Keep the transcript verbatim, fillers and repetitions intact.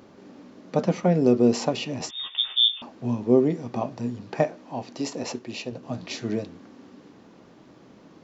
butterfly lovers such as were worried about the impact of this exhibition on children